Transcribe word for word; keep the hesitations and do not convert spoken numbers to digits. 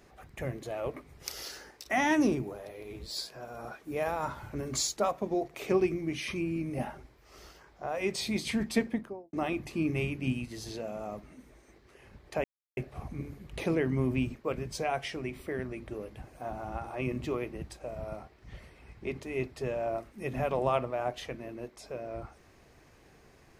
it turns out. Anyways, uh, yeah, an unstoppable killing machine. Uh, it's, it's your typical nineteen eighties uh, type killer movie, but it's actually fairly good. Uh, I enjoyed it. Uh, it it uh, it had a lot of action in it. Uh,